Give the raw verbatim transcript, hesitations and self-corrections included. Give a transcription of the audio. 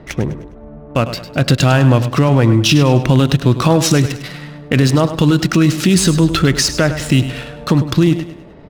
But at a time of growing geopolitical conflict, it is not politically feasible to expect the complete